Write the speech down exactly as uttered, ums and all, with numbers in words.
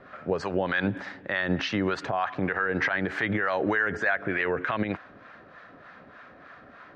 was a woman, and she was talking to her and trying to figure out where exactly they were coming from.